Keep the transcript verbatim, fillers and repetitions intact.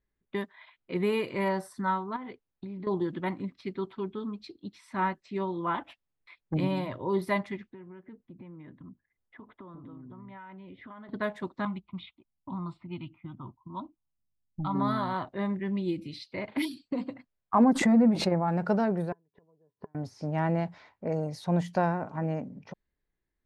E, ve e, sınavlar ilde oluyordu. Ben ilçede oturduğum için iki saat yol var. E, Hmm. o yüzden çocukları bırakıp gidemiyordum. Çok dondurdum. Hmm. Yani şu ana kadar çoktan bitmiş olması gerekiyordu okulun. Hmm. Ama ömrümü yedi işte. Ama şöyle bir şey var. Ne kadar güzel bir çaba göstermişsin. Yani e, sonuçta hani